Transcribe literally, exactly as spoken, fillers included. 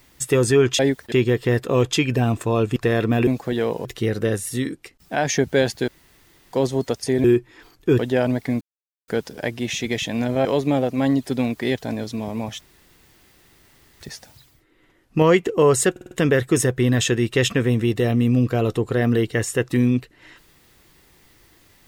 A zöldségeket a Csigdánfalvi termelőnk, hogy ott kérdezzük. Első perctől az volt a cél, hogy a gyermekünket egészségesen nevel. Az mellett mennyit tudunk érteni, az már most tiszta. Majd a szeptember közepén esedékes növényvédelmi munkálatokra emlékeztetünk.